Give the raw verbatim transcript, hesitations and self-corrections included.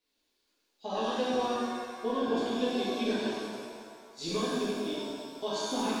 সহযোগিতা পোৱা কোনো বস্তুকে তৃপ্তি নাথাকে। যিমান তৃপ্তি কষ্ট